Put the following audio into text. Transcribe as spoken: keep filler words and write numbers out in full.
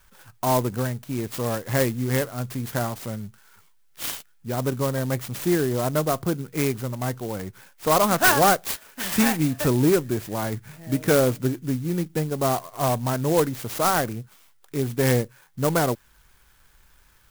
all the grandkids, or hey, you hit auntie's house and y'all better go in there and make some cereal. I know about putting eggs in the microwave. So I don't have to watch T V to live this life, because the, the unique thing about uh, minority society is that no matter